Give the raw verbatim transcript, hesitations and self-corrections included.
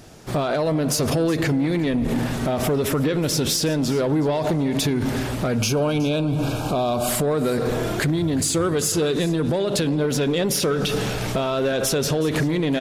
Uh, elements of Holy Communion uh, for the forgiveness of sins. Uh, we welcome you to uh, join in uh, for the communion service. Uh, in your bulletin, there's an insert uh, that says Holy Communion.